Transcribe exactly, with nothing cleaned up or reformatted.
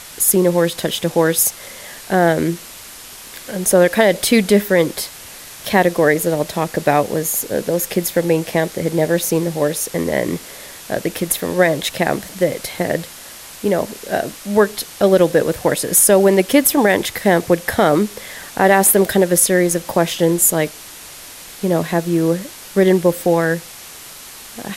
seen a horse, touched a horse. Um, and so they're kind of two different categories that I'll talk about, was uh, those kids from main camp that had never seen the horse, and then uh, the kids from ranch camp that had, you know, uh, worked a little bit with horses. So when the kids from ranch camp would come, I'd ask them kind of a series of questions like, you know, have you ridden before?